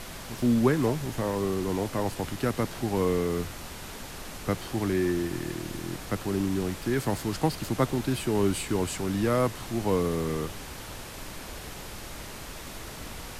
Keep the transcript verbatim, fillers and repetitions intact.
Ou ouais, non, enfin, euh, non, non, pas, enfin, en tout cas, pas pour, euh, pas pour les, pas pour les minorités. Enfin, faut, je pense qu'il ne faut pas compter sur, sur, sur l'I A pour, euh,